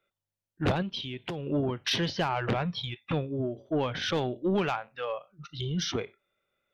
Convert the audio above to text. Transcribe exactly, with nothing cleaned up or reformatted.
软体动物吃下软体动物或受污染的饮水。